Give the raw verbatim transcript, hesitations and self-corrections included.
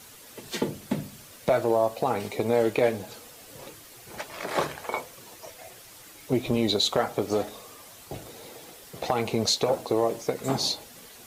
bevel our plank, and there again we can use a scrap of the planking stock, the right thickness,